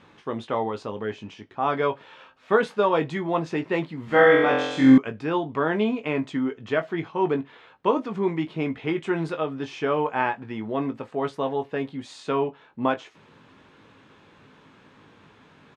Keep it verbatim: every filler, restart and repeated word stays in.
from Star Wars Celebration Chicago. First, though, I do want to say thank you very much to Adil Burney and to Jeffrey Hoban, both of whom became patrons of the show at the One with the Force level. Thank you so much